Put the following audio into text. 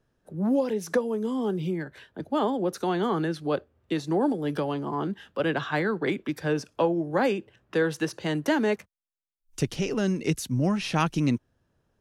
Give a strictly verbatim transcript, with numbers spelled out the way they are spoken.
what is going on here? Like, well, what's going on is what is normally going on, but at a higher rate because, oh, right, there's this pandemic. To Caitlin, it's more shocking and